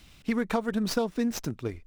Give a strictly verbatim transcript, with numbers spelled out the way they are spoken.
He recovered himself instantly,